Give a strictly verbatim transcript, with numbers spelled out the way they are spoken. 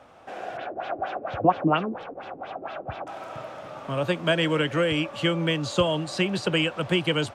Well, I think many would agree Heung-min Son seems to be at the peak of his